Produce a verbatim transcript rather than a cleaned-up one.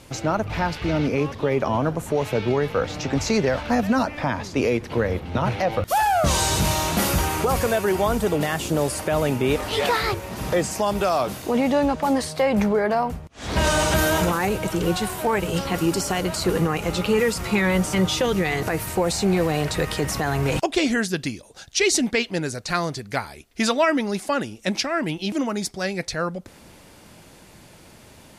Must not have passed beyond the eighth grade on or before February first. You can see there, I have not passed the eighth grade. Not ever. Welcome, everyone, to the National Spelling Bee. Hey, God! Hey, Slumdog. What are you doing up on the stage, weirdo? Why, at the age of forty, have you decided to annoy educators, parents, and children by forcing your way into a kid's spelling bee? Okay, here's the deal. Jason Bateman is a talented guy. He's alarmingly funny and charming even when he's playing a terrible...